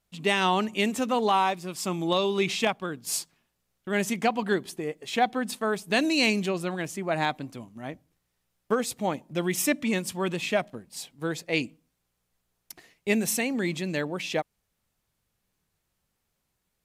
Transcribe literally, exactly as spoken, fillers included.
down into the lives of some lowly shepherds. We're going to see a couple groups, the shepherds first, then the angels, then we're going to see what happened to them, right? First point, the recipients were the shepherds. Verse eight. In the same region, there were shepherds